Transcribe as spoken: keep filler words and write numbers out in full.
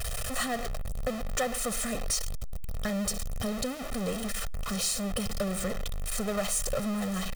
I've had a dreadful fright, and I don't believe I shall get over it for the rest of my life.